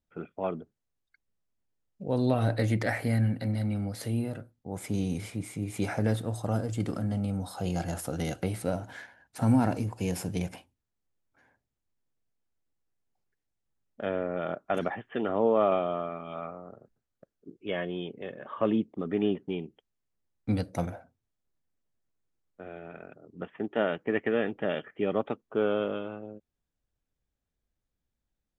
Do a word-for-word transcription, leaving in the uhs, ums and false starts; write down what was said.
في الحوار ده؟ والله أجد أحيانا أنني مسير، وفي في في في حالات أخرى أجد أنني مخير يا صديقي. ف فما رأيك يا صديقي؟ آه انا بحس ان هو يعني آه، خليط ما بين الاثنين. بالطبع. آه بس انت كده كده انت اختياراتك آه